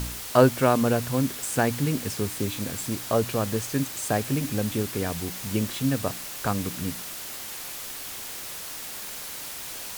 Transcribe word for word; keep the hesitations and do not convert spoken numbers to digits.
Ultra marathon cycling association ꯑꯁꯤ ultra distance cycling ꯂꯝꯖꯦꯜ ꯀꯌꯥꯕꯨ ꯌꯦꯡꯁꯤꯟꯅꯕ ꯀꯥꯡꯂꯨꯞꯅꯤ꯫